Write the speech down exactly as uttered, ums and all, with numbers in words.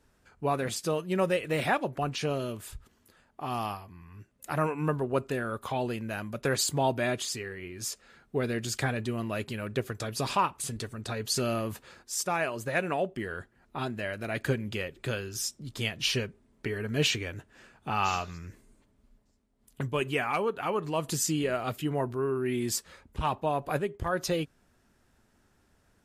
while they're still, you know, they, they have a bunch of, um, I don't remember what they're calling them, but they're small batch series where they're just kind of doing like, you know, different types of hops and different types of styles. They had an alt beer on there that I couldn't get because you can't ship beer to Michigan. Um, but yeah, I would, I would love to see a, a few more breweries pop up. I think Partake